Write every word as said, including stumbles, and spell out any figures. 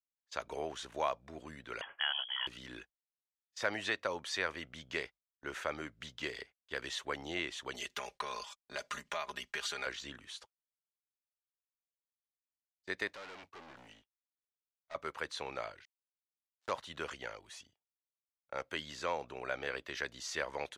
sa grosse voix bourrue de la ville, s'amusait à observer Biguet, le fameux Biguet qui avait soigné et soignait encore la plupart des personnages illustres. C'était un homme comme lui, à peu près de son âge, sorti de rien aussi. Un paysan dont la mère était jadis servante